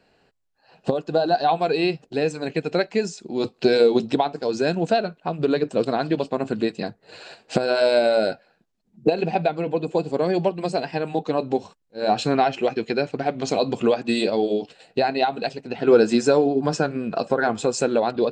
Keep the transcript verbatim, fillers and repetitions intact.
فقلت بقى لا يا عمر ايه، لازم انك انت تركز وت... وتجيب عندك اوزان. وفعلا الحمد لله جبت الاوزان عندي وبتمرن في البيت يعني. ف ده اللي بحب اعمله برضه في وقت فراغي. وبرضه مثلا احيانا ممكن اطبخ، آه، عشان انا عايش لوحدي وكده، فبحب مثلا اطبخ لوحدي، او يعني اعمل اكله كده حلوه لذيذه، ومثلا اتفرج على مسلسل لو عندي وقت